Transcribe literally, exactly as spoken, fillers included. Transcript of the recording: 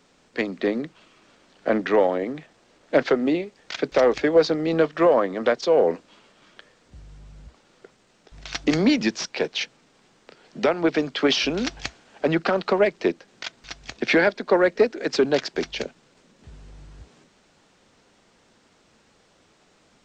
painting and drawing. And for me, photography was a mean of drawing, and that's all. Immediate sketch, done with intuition, and you can't correct it. If you have to correct it, it's the next picture.